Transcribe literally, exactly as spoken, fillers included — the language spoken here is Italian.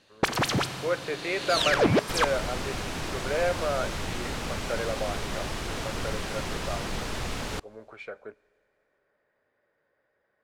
Forse Teta Madrid ha il problema di passare la macchina, per passare il treno tanto. Comunque c'è quel